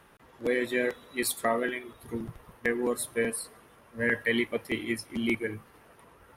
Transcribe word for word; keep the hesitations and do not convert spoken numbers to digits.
Voyager is traveling through Devore space, where telepathy is illegal.